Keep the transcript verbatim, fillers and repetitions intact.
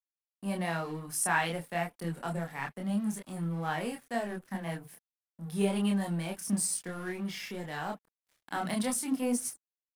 you know, side effect of other happenings in life that are kind of getting in the mix and stirring shit up. Um, and just in case